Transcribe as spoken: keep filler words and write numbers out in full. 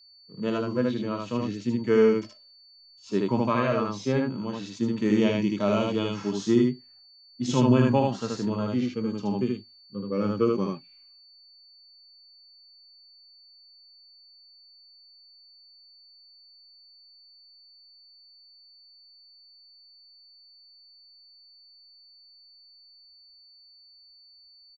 Mais la nouvelle génération, j'estime que c'est comparé à l'ancienne. Moi, j'estime qu'il y a un décalage, il y a un fossé. Ils sont moins bons, ça c'est mon avis, je peux me tromper. Donc voilà un peu quoi.